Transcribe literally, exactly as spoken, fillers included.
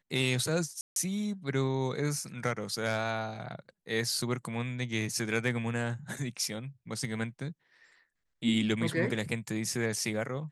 Eh, o sea, sí, pero es raro. O sea, es súper común de que se trate como una adicción, básicamente. Y lo mismo que Ok. la gente dice del cigarro.